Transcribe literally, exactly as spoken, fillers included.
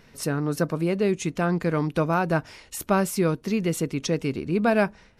oceanu zapovjedajući tankerom Tovada spasio trideset četiri ribara,